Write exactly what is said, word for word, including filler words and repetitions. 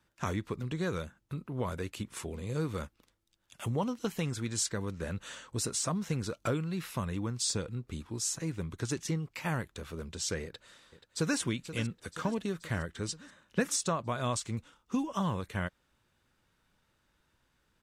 how you put them together, and why they keep falling over. And one of the things we discovered then was that some things are only funny when certain people say them, because it's in character for them to say it. So this week, so this, in The so Comedy this, of Characters, so let's start by asking, who are the characters?